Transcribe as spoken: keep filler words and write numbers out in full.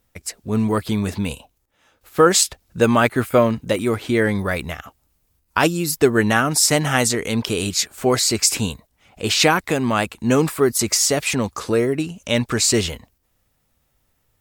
when working with me. First, the microphone that you're hearing right now. I use the renowned Sennheiser M K H four sixteen, a shotgun mic known for its exceptional clarity and precision.